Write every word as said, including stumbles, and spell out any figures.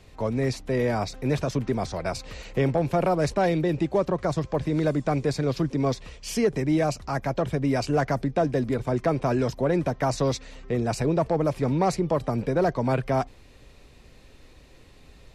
con este, en estas últimas horas. En Ponferrada está en veinticuatro casos por cien mil habitantes en los últimos siete días. A catorce días la capital del Bierzo alcanza los cuarenta casos en la segunda población más importante de la comarca.